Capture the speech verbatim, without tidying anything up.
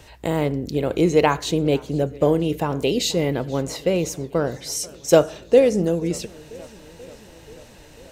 And, you know, is it actually making the bony foundation of one's face worse? So there is no research